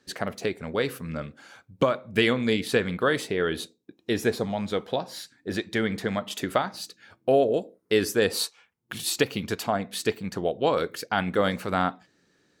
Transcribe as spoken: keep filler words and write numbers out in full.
is kind of taken away from them. But the only saving grace here is, is this a Monzo Plus? Is it doing too much too fast? Or is this sticking to type, sticking to what works, and going for that